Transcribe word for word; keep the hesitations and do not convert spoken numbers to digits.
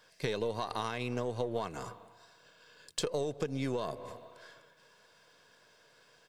Ke aloha aino hawana, to open you up